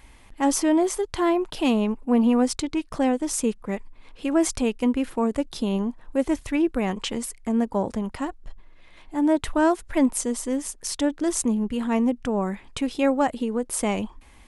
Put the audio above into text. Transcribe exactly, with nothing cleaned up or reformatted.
As soon as the time came when he was to declare the secret, he was taken before the king with the three branches and the golden cup. And the twelve princesses stood listening behind the door to hear what he would say.